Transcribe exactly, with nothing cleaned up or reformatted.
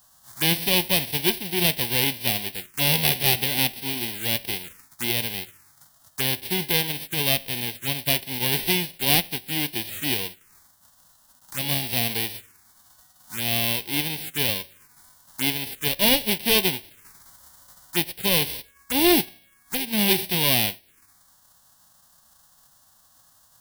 They're so fun. So this would be like a raid zombie thing. Oh my god, they're absolutely wrecking the enemy. There are two bowmen still up, and there's one Viking where he's blocked a few with his shield. Come on, zombies. No, even still. Even still. Oh, we killed him. It's close. Ooh! Wait, no, he's still alive.